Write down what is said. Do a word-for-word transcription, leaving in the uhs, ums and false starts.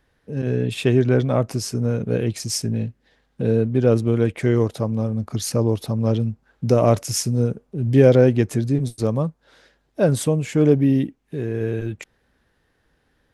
e, şehirlerin artısını ve eksisini, e, biraz böyle köy ortamlarının, kırsal ortamların da artısını bir araya getirdiğim zaman en son şöyle bir e,